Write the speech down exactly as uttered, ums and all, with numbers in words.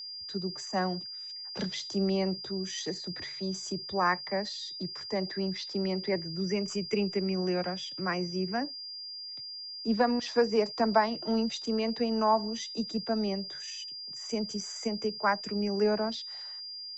tudo o que são revestimentos, superfície, placas, e portanto o investimento é de duzentos e trinta mil euros mais I V A. E vamos fazer também um investimento em novos equipamentos de cento e sessenta e quatro mil euros,